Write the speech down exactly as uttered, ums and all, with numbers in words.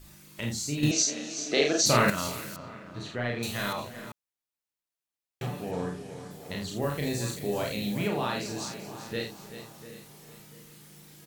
and sees David Sarnoff describing how forward and is working as his boy, and he realizes that